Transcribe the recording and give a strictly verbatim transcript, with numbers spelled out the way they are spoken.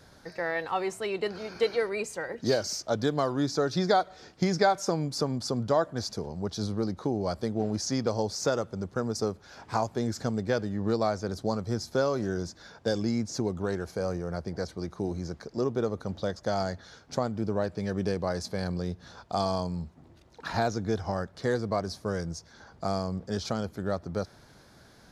And obviously you did you did your research. Yes, I did my research. He's got he's got some some some darkness to him, which is really cool. I think when we see the whole setup and the premise of how things come together, you realize that it's one of his failures that leads to a greater failure, and I think that's really cool. He's a little bit of a complex guy, trying to do the right thing every day by his family, um, has a good heart, cares about his friends, um, and is trying to figure out the best.